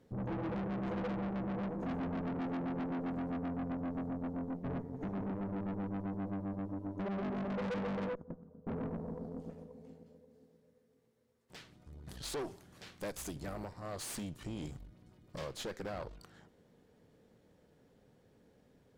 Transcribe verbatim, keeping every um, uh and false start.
So that's the Yamaha C P. Uh, check it out.